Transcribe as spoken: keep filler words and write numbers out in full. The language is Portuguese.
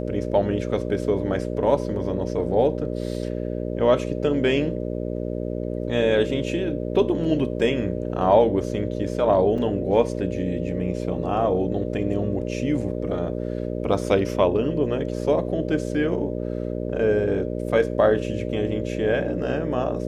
principalmente com as pessoas mais próximas à nossa volta, eu acho que também é, a gente, todo mundo tem algo assim que, sei lá, ou não gosta de, de mencionar, ou não tem nenhum motivo para para sair falando, né, que só aconteceu, é, faz parte de quem a gente é, né, mas